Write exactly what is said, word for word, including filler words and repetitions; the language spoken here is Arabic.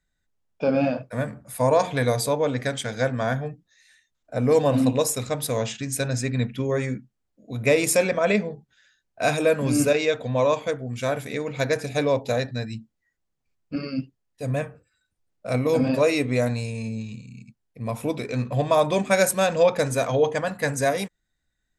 تمام. تمام. فراح للعصابة اللي كان شغال معاهم، قال لهم أنا مم. خلصت ال خمسة وعشرين سنة سجن بتوعي وجاي يسلم عليهم، أهلا مم. وإزيك ومراحب ومش عارف إيه والحاجات الحلوة بتاعتنا دي. مم. تمام. قال لهم تمام. طيب يعني المفروض إن هم عندهم حاجة اسمها إن هو كان زع... هو كمان كان زعيم